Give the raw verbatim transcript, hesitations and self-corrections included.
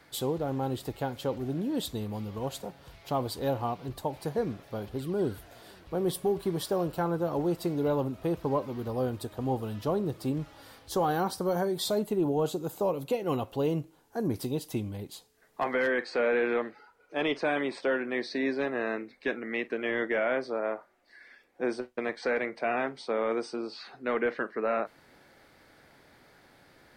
So I managed to catch up with the newest name on the roster, Travis Earhart, and talk to him about his move. When we spoke, he was still in Canada awaiting the relevant paperwork that would allow him to come over and join the team, so I asked about how excited he was at the thought of getting on a plane and meeting his teammates. I'm very excited. Um, anytime you start a new season and getting to meet the new guys uh, is an exciting time, so this is no different for that.